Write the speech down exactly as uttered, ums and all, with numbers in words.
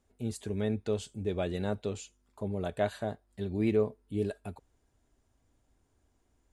instrumentos de vallenatos como la caja, el güiro y el acordeón.